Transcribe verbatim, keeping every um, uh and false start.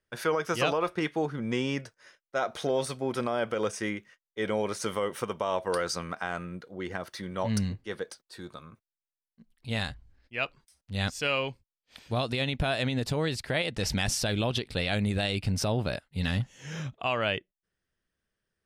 I feel like there's yep. a lot of people who need that plausible deniability in order to vote for the barbarism, and we have to not mm. give it to them. Yeah. Yep. Yeah. So, well, the only per- I mean, the Tories created this mess, so logically, only they can solve it. You know. All right.